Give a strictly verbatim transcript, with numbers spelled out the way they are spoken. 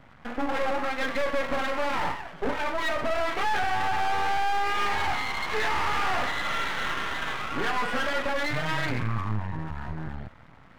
Número uno en el Gueto Panamá. Una bulla para el mar. ¡Dios! ¡Dios se le